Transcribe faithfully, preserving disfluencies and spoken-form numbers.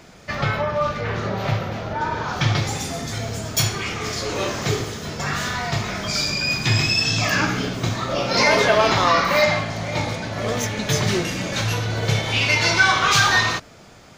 Shawarma. I don't speak to you.